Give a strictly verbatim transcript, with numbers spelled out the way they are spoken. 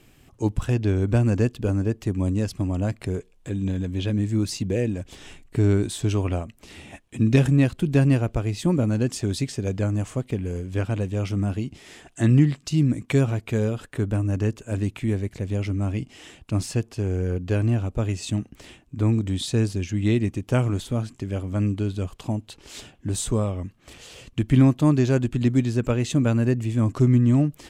auprès de Bernadette. Bernadette témoignait à ce moment-là qu'elle ne l'avait jamais vue aussi belle que ce jour-là. Une dernière, toute dernière apparition, Bernadette sait aussi que c'est la dernière fois qu'elle verra la Vierge Marie. Un ultime cœur à cœur que Bernadette a vécu avec la Vierge Marie dans cette euh, dernière apparition. Donc du seize juillet, il était tard le soir, c'était vers vingt-deux heures trente le soir. Depuis longtemps déjà, depuis le début des apparitions, Bernadette vivait en communion